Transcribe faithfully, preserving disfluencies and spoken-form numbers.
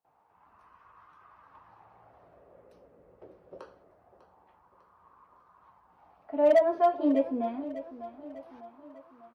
黒色の商品ですね。